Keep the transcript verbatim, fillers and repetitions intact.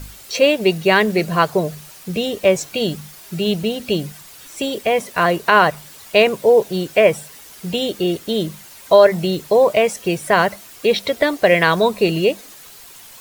छह विज्ञान विभागों D S T, D B T, C S I R, M O E S, D A ई और D O S के साथ इष्टतम परिणामों के लिए